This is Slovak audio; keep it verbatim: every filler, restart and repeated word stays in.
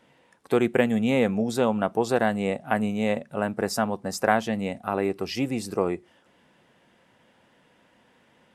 ktorý pre ňu nie je múzeum na pozeranie, ani nie len pre samotné stráženie, ale je to živý zdroj